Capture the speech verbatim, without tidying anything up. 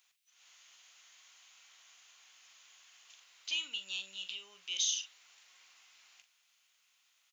ты меня не любишь